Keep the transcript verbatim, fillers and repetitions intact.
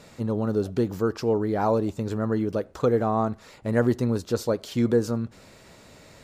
into one of those big virtual reality things. Remember, you would like put it on and everything was just like cubism.